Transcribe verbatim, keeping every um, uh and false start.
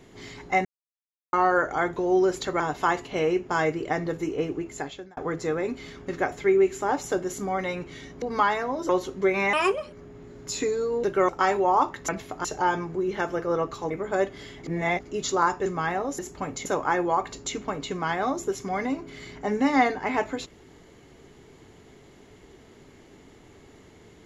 And our, our goal is to run five K by the end of the eight week session that we're doing. We've got three weeks left. So this morning, two miles, girls ran. To the girl I walked. Um, we have like a little called neighborhood, and then each lap is miles is zero point two. So I walked two point two miles this morning, and then I had pers